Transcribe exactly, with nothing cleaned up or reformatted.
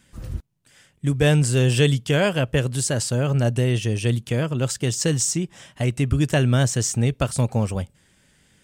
Loubenz Jolicoeur a perdu sa sœur, Nadège Jolicoeur, lorsque celle-ci a été brutalement assassinée par son conjoint.